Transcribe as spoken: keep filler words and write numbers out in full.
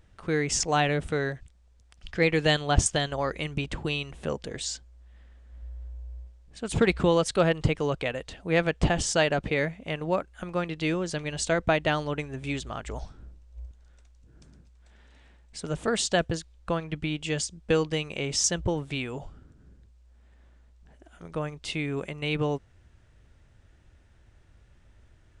query slider for greater than, less than, or in between filters. So it's pretty cool. Let's go ahead and take a look at it. We have a test site up here, and what I'm going to do is I'm going to start by downloading the views module. So the first step is going to be just building a simple view. I'm going to enable